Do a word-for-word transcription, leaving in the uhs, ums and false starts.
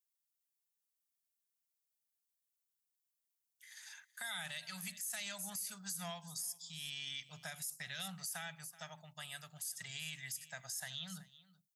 Cara, eu vi que saíram alguns filmes novos que eu tava esperando, sabe? Eu tava acompanhando alguns trailers que tava saindo.